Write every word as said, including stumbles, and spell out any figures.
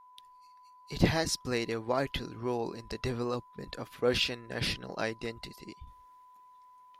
It has played a vital role in the development of Russian national identity.